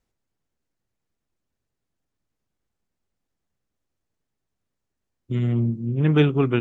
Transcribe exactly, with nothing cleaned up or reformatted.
हम्म, नहीं बिल्कुल